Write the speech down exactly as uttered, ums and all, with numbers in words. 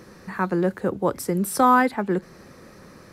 Have a look at what's inside, have a look